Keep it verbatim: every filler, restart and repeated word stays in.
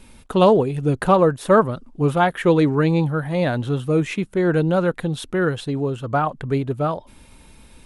Chloe, the colored servant, was actually wringing her hands as though she feared another conspiracy was about to be developed.